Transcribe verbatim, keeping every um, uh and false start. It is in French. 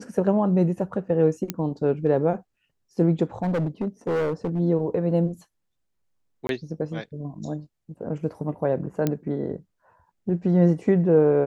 Parce que c'est vraiment un de mes desserts préférés aussi quand euh, je vais là-bas. Celui que je prends d'habitude, c'est euh, celui au M and M's. Oui, Je sais pas si ouais. tu vois. Ouais. Ça, je le trouve incroyable. Ça, depuis, depuis mes études. euh,